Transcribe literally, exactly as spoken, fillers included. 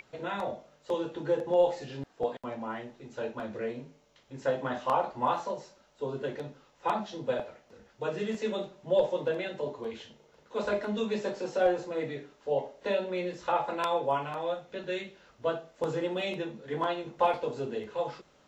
now, so that to get more oxygen for my mind, inside my brain, inside my heart, muscles, so that I can function better. But there is even more fundamental question, because I can do these exercises maybe for ten minutes, half an hour, one hour per day, but for the remaining, remaining part of the day, how should